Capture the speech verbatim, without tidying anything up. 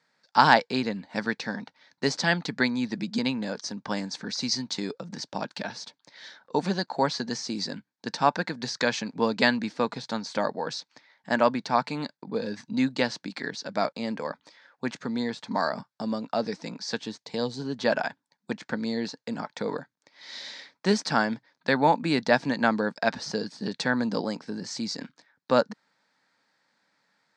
I, Aiden, have returned, this time to bring you the beginning notes and plans for Season two of this podcast. Over the course of this season, the topic of discussion will again be focused on Star Wars, and I'll be talking with new guest speakers about Andor, which premieres tomorrow, among other things such as Tales of the Jedi, which premieres in October. This time, there won't be a definite number of episodes to determine the length of the season, but